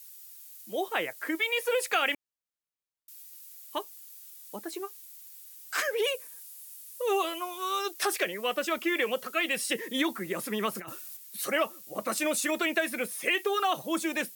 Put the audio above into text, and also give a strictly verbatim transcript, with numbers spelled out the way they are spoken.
もはやクビにするしかありは私がクビ？あの確かに私は給料も高いですしよく休みますが、それは私の仕事に対する正当な報酬です。